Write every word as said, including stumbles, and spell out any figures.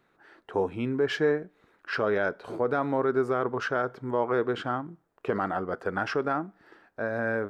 توهین بشه، شاید خودم مورد ضرب و شتم واقع بشم که من البته نشدم